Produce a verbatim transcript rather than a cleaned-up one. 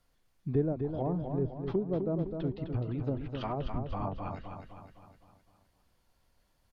Delacroix lässt Pulverdampf durch die Pariser Straßen wabern.